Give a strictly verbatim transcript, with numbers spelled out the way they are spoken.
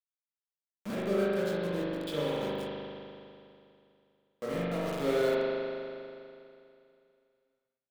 Najgorętsze człowiek chciał być. Pamiętam, że